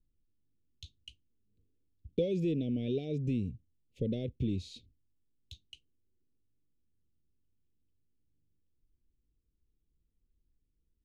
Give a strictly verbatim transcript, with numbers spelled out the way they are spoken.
Thursday na my last day for dat place.